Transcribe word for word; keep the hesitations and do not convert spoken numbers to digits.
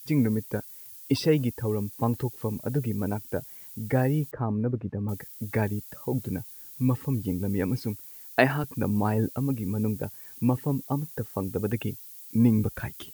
ꯆꯤꯡ ꯅꯨꯃꯤꯠꯇ ꯏꯁꯩꯒꯤ ꯊꯧꯔꯝ ꯄꯥꯡꯊꯣꯛꯐꯝ ꯑꯗꯨꯒꯤ ꯃꯅꯥꯛꯇ ꯒꯥꯔꯤ ꯈꯥꯝꯅꯕꯒꯤꯗꯃꯛ ꯒꯥꯔꯤ ꯊꯧꯗꯨꯅ ꯃꯐꯝ ꯌꯦꯡꯂꯝꯃꯤ ꯑꯃꯁꯨꯡ ꯑꯩꯍꯥꯛꯅ ꯃꯥꯏꯜ ꯑꯃꯒꯤ ꯃꯅꯨꯡꯗ ꯃꯐꯝ ꯑꯃꯠꯇ ꯐꯪꯗꯕꯗꯒꯤ ꯅꯤꯡꯕ ꯀꯥꯏꯈꯤ ꯫